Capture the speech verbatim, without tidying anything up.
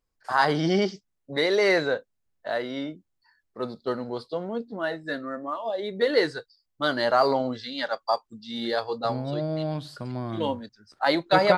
Aí, beleza. Aí, o produtor não gostou muito, mas é normal. Aí, beleza. Mano, era longe, hein? Era papo de ia rodar uns oitenta Nossa, mano. quilômetros. Aí o O carro ia